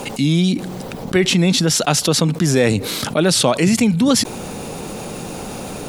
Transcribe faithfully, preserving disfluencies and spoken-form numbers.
e pertinente à situação do P I S R. Olha só, existem duas